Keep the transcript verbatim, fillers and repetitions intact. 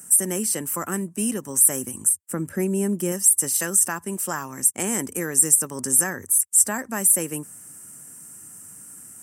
destination for unbeatable savings. From premium gifts to show-stopping flowers and irresistible desserts, start by saving